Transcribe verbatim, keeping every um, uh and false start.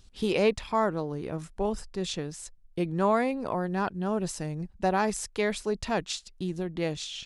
He ate heartily of both dishes, ignoring or not noticing that I scarcely touched either dish.